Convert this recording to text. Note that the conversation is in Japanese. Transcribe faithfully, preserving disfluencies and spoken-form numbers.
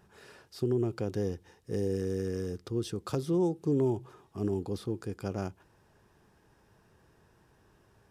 その中で、えー、当初数多くのあのご宗家から